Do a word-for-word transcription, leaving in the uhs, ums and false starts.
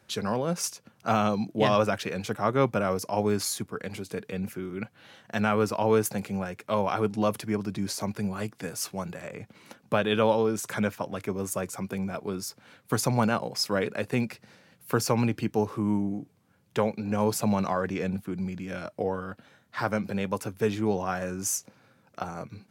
generalist um, while yeah. I was actually in Chicago, but I was always super interested in food. And I was always thinking like, oh, I would love to be able to do something like this one day. But it always kind of felt like it was like something that was for someone else, right? I think for so many people who don't know someone already in food media or haven't been able to visualize um,